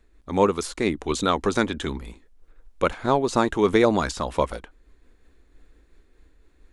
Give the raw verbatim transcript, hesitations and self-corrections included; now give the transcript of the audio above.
A mode of escape was now presented to me, but how was I to avail myself of it?